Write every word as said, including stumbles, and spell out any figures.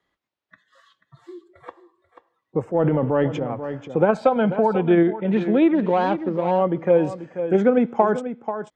before I do my brake job. So that's something important to do. And just leave your glasses on because there's going to be parts